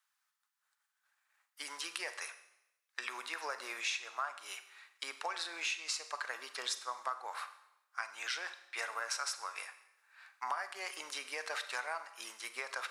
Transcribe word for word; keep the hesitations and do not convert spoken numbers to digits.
Индигеты – люди, владеющие магией и пользующиеся покровительством богов. Они же первое сословие. Магия индигетов-тиран и индигетов